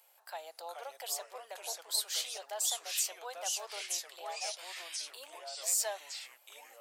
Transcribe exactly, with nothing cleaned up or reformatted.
kaj je dobro, ker se bolj lepo posušijo, da se med seboj ne bodo lepili. In z